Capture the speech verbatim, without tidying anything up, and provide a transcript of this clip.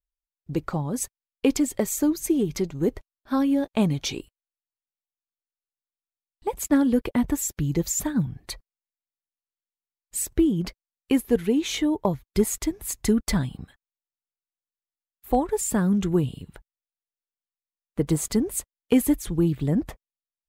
because it is associated with higher energy. Let's now look at the speed of sound. Speed is the ratio of distance to time. For a sound wave, the distance is its wavelength